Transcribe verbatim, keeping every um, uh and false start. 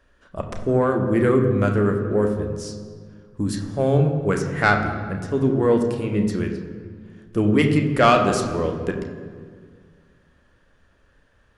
a poor widowed mother of orphans, whose home was happy until the world came into it, the wicked, godless world that